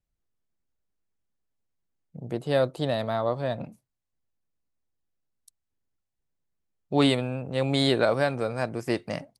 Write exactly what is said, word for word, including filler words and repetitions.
ไปเที่ยวที่ไหนมาวะเพื่อนอุ้ยมันยังมีอยู่เหรอเพื่อนสวนสัตว์ดุสิตเนี่ย